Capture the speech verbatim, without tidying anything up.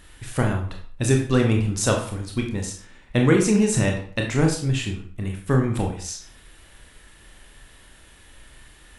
He frowned, as if blaming himself for his weakness, and raising his head, addressed Mirshu in a firm voice.